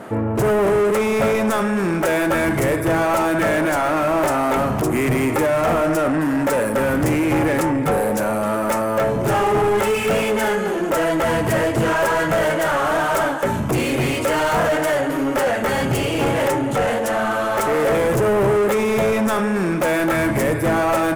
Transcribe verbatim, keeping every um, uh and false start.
Gauri Nandana Gajanana ഗിരിജാനന്ദന Niranjana Gauri Nandana Gajanana ഗിരിജാനന്ദന Niranjana Gauri Nandana Gajanana